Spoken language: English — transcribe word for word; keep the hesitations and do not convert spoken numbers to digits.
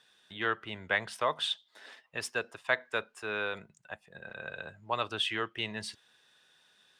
European bank stocks is that the fact that um, I th- uh, one of those European institutions